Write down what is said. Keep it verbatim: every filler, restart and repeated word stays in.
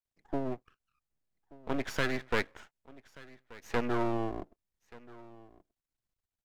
o único side effect, sendo, sendo